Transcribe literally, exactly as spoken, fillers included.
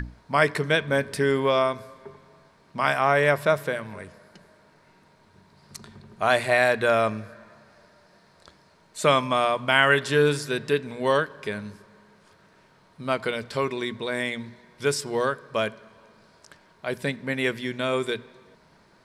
my commitment to uh, my I F F family. I had um, some uh, marriages that didn't work, and I'm not going to totally blame this work, but I think many of you know that